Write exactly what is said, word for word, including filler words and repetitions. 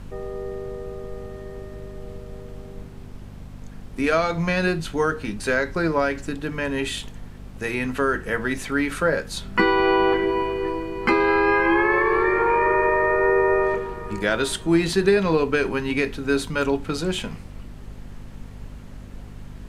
The augmenteds work exactly like the diminished. They invert every three frets. You got to squeeze it in a little bit when you get to this middle position.